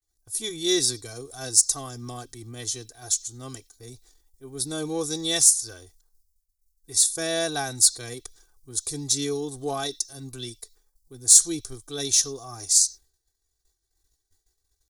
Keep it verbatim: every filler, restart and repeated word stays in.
A few years ago, as time might be measured astronomically, it was no more than yesterday. This fair landscape was congealed white and bleak with a sweep of glacial ice.